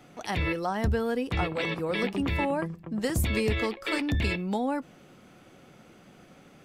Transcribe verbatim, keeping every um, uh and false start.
and reliability are what you're looking for, this vehicle couldn't be more